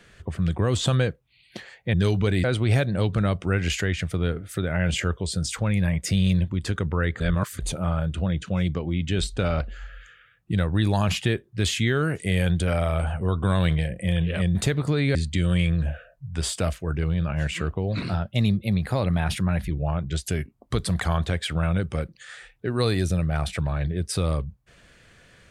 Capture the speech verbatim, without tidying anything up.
from the Grow Summit. And nobody, as we hadn't opened up registration for the for the Iron Circle since twenty nineteen, we took a break uh, in twenty twenty, but we just uh, you know relaunched it this year, and uh, we're growing it. And yep. and typically is doing the stuff we're doing in the Iron Circle. Uh, any, I mean, call it a mastermind if you want, just to put some context around it, but it really isn't a mastermind. It's a